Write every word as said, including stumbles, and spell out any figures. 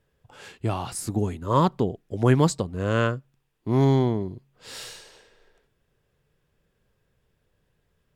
いやーすごいなと思いましたね。うん